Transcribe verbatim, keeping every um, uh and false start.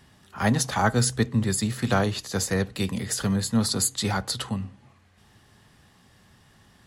Eines Tages bitten wir Sie vielleicht, dasselbe gegen Extremismus des Dschihad zu tun.